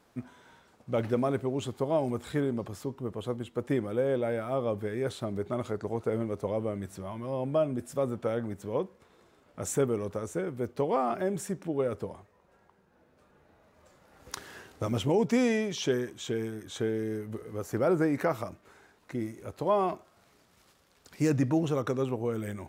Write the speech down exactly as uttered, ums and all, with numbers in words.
בהקדמה לפירוש התורה הוא מתחיל עם הפסוק בפרשת משפטים, עלה אלי ההרה ואהיה שם ואתנה לך את לוחות האבן והתורה והמצווה. אומר הרמב"ן, מצווה זה תרי"ג מצוות, עשה ולא תעשה, ותורה הם סיפורי התורה. והמשמעות היא ש... ש, ש והסיבה לזה היא ככה, כי התורה היא הדיבור של הקדוש ברוך הוא אלינו.